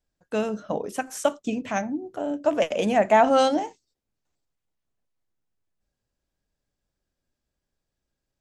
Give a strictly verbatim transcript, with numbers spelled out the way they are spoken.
cơ hội xác suất chiến thắng có, có vẻ như là cao hơn á.